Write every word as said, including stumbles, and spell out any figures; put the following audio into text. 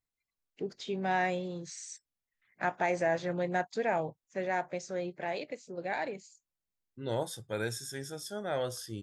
curtir mais a paisagem muito natural. Você já pensou em ir para aí, para esses lugares? Nossa, parece sensacional, assim.